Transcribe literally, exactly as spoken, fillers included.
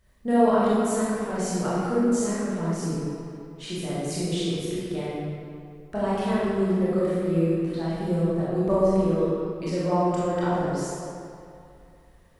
No, I don't sacrifice you. I couldn't sacrifice you, she said as soon as she could speak again. But I can't believe they're good for you, that I feel, that we both feel, is a wrong toward others.